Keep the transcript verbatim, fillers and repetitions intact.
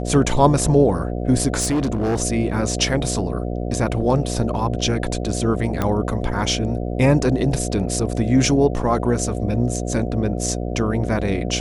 Sir Thomas More, who succeeded Wolsey as Chancellor, is at once an object deserving our compassion and an instance of the usual progress of men's sentiments during that age.